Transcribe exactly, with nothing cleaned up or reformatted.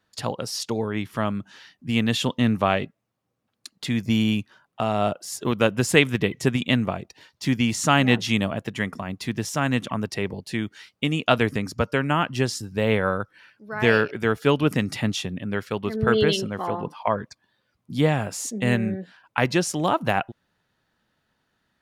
tell a story from the initial invite to the uh, or the, the save the date, to the invite, to the signage, yeah. you know, at the drink line, to the signage on the table, to any other things. But they're not just there. Right. They're they're filled with intention, and they're filled with they're purpose, meaningful. And they're filled with heart. Yes. Mm-hmm. And I just love that.